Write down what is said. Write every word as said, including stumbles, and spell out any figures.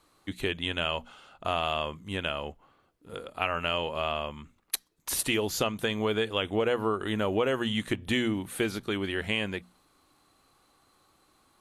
you could, you know, um, you know, uh, I don't know, um, steal something with it, like whatever, you know, whatever you could do physically with your hand that